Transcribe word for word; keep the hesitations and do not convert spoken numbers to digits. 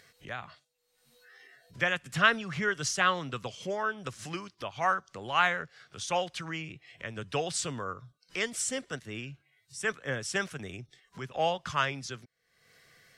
Yeah. That at the time you hear the sound of the horn, the flute, the harp, the lyre, the psaltery, and the dulcimer in sympathy, symp- uh, symphony with all kinds of